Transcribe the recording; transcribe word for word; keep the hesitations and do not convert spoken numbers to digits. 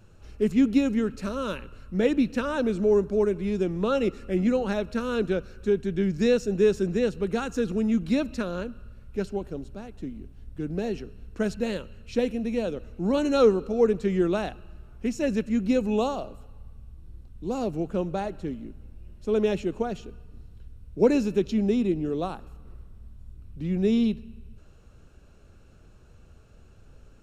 If you give your time, maybe time is more important to you than money, and you don't have time to, to, to do this and this and this. But God says when you give time, guess what comes back to you? Good measure, pressed down, shaken together, running over, poured into your lap. He says if you give love, love will come back to you. So let me ask you a question. What is it that you need in your life? Do you need